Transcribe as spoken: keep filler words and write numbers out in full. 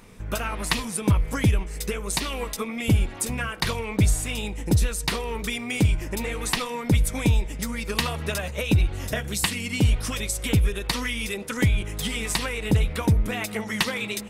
But I was losing my freedom. There was nowhere for me to not go and be seen and just go and be me. And there was no in between. You either loved it or hated. Every C D, critics gave it a three. Then three years later they go back and re-rate it.